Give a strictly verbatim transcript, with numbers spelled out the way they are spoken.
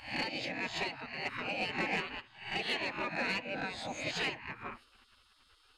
dice che sempre la famiglia italiana ritiene proprio sufficiente.